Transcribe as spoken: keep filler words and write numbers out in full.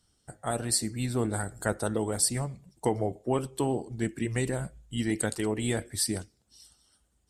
Ha recibido la catalogación como puerto de primera y de categoría especial.